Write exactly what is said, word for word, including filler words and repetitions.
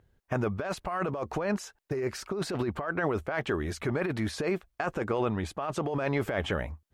And the best part about Quince, they exclusively partner with factories committed to safe, ethical, and responsible manufacturing.